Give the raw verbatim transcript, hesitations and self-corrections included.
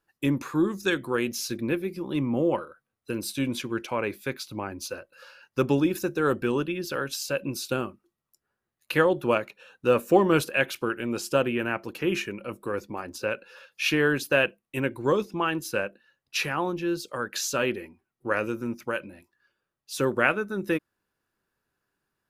improved their grades significantly more than students who were taught a fixed mindset, the belief that their abilities are set in stone. Carol Dweck, the foremost expert in the study and application of growth mindset, shares that in a growth mindset, challenges are exciting rather than threatening. So rather than think